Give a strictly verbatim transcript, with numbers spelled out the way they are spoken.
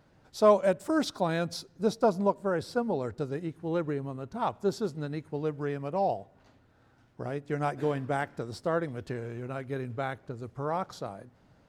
So at first glance, this doesn't look very similar to the equilibrium on the top. This isn't an equilibrium at all, right? You're not going back to the starting material. You're not getting back to the peroxide.